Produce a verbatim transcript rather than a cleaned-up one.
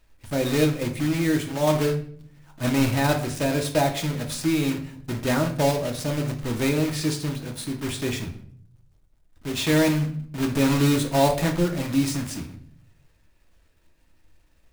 If I live a few years longer, I may have the satisfaction of seeing the downfall of some of the prevailing systems of superstition. But Sharon would then lose all temper and decency.